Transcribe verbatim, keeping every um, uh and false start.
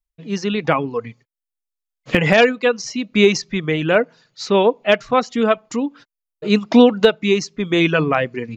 easily download it. And here you can see P H P Mailer. So at first you have to include the P H P Mailer library.